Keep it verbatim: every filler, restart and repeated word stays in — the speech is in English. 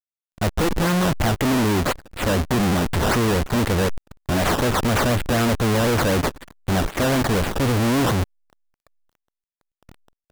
I put down my pack in the lead, for I didn't like to see or think of it, and I stretched myself down at the water's edge, and I fell into a fit of musing.